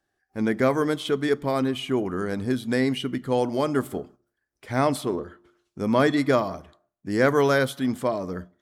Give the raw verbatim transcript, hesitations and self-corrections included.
And the government shall be upon his shoulder, and his name shall be called Wonderful, Counselor, the Mighty God, the Everlasting Father,